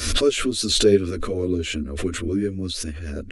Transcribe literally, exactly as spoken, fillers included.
Such was the state of the coalition of which William was the head.